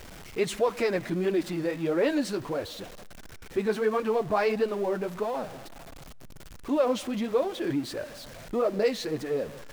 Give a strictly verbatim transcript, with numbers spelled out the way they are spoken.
It's what kind of community that you're in is the question. Because we want to abide in the Word of God. Who else would you go to, he says. Who else? They say to him,